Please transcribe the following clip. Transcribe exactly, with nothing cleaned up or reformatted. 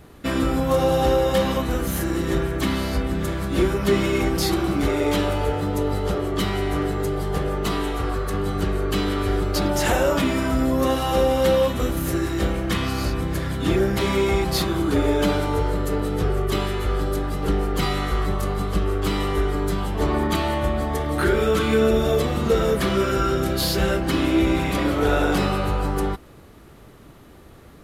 All the things you mean to me, to tell you all the things you need to hear. Girl, your love will set me right.